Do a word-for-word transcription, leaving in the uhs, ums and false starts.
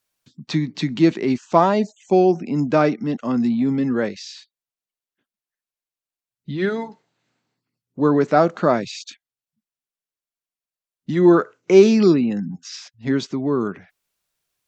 to, to give a fivefold indictment on the human race. You were without Christ. You were aliens. Here's the word.